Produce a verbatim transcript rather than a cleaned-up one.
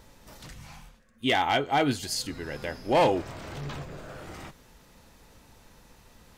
Yeah, I, I was just stupid right there. Whoa.